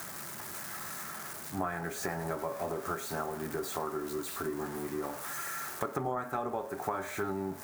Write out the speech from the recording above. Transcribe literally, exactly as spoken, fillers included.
my understanding of other personality disorders is pretty remedial. But the more I thought about the question,